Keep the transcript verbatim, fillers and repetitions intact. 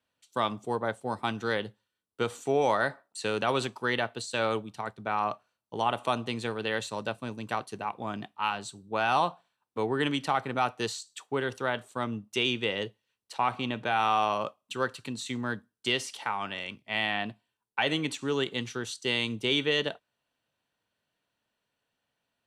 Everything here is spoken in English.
from four by four hundred before. So that was a great episode. We talked about a lot of fun things over there. So I'll definitely link out to that one as well. But we're going to be talking about this Twitter thread from David talking about direct-to-consumer discounting. And I think it's really interesting. David,